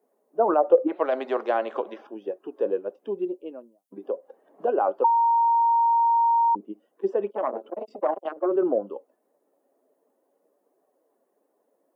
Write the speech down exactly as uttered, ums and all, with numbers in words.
Da un lato i problemi di organico diffusi a tutte le latitudini e in ogni ambito, dall'altro che sta richiamando turisti da ogni angolo del mondo.